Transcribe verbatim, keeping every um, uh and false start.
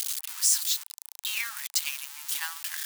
It was such an irritating encounter.